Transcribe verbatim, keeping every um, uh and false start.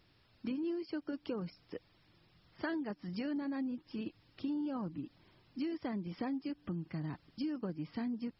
離乳食教室さんがつじゅうしちにち金曜日じゅうさんじさんじゅっぷんからじゅうごじさんじゅっ